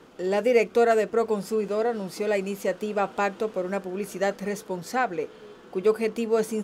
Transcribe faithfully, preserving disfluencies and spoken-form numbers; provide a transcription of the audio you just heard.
La directora de Proconsumidor anunció la iniciativa Pacto por una Publicidad Responsable, cuyo objetivo es